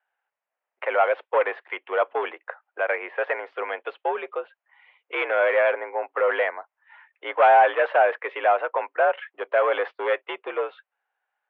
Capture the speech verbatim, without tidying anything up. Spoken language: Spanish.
que lo hagas por escritura pública. La registras en instrumentos públicos y no debería haber ningún problema. Igual ya sabes que si la vas a comprar, yo te hago el estudio de títulos